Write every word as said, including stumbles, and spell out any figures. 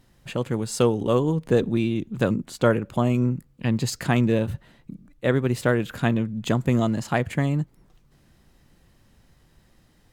Shelter was so low that we then started playing and just kind of, everybody started kind of jumping on this hype train.